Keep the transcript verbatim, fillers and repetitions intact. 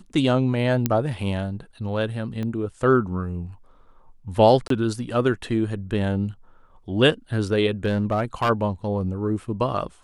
the young man by the hand and led him into a third room, vaulted as the other two had been, lit as they had been by carbuncle in the roof above.